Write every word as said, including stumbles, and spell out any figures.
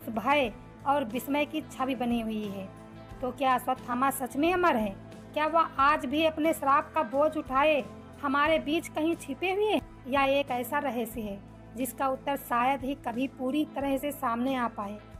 भय और विस्मय की छवि बनी हुई है। तो क्या अश्वत्थामा सच में अमर है? क्या वह आज भी अपने श्राप का बोझ उठाए हमारे बीच कहीं छिपे हुए हैं, या एक ऐसा रहस्य है जिसका उत्तर शायद ही कभी पूरी तरह से सामने आ पाए?